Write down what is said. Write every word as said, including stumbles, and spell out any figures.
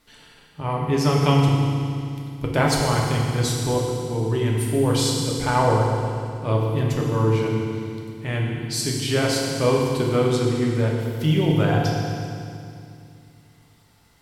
um, is uncomfortable. But that's why I think this book will reinforce the power of introversion and suggest both to those of you that feel that